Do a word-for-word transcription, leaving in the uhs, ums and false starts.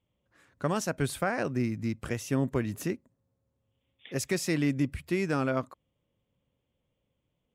Comment ça peut se faire, des, des pressions politiques? Est-ce que c'est les députés dans leur